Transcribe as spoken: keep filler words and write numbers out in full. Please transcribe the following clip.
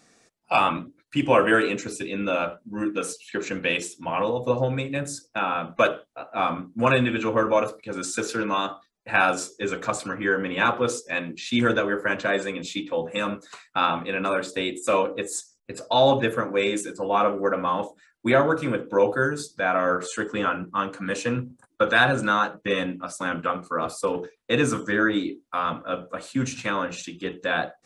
um, people are very interested in the the subscription-based model of the home maintenance. Uh, but um, one individual heard about us because his sister-in-law has is a customer here in Minneapolis, and she heard that we were franchising, and she told him um, in another state. So it's it's all different ways. It's a lot of word of mouth. We are working with brokers that are strictly on on commission, but that has not been a slam dunk for us. So it is a very um, a, a huge challenge to get that